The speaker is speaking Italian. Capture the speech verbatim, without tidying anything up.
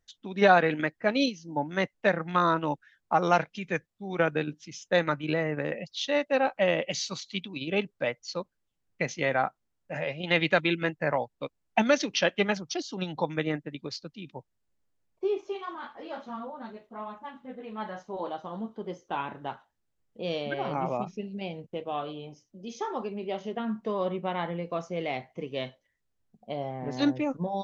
studiare il meccanismo, metter mano all'architettura del sistema di leve, eccetera, e, e sostituire il pezzo che si era eh, inevitabilmente rotto. E mi è successo, ti è mai successo un inconveniente di questo tipo? Sì, sì, no, ma io sono una che prova sempre prima da sola, sono molto testarda e Brava. difficilmente poi. Diciamo che mi piace tanto riparare le cose elettriche. Per Eh, esempio? mo-